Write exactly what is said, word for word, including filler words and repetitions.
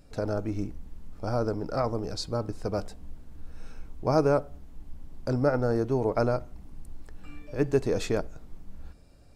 اعتنى به، فهذا من أعظم أسباب الثبات. وهذا المعنى يدور على عدة أشياء.